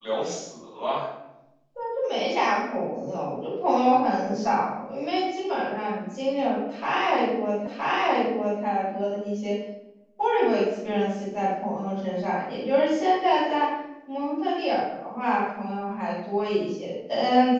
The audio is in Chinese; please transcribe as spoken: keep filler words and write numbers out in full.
聊死了。就没啥朋友，我就朋友很少，因为基本上你经历了太多太多太多的一些 horrible experience 在朋友身上，也就是现在在蒙特利尔的话，朋友还多一些。嗯，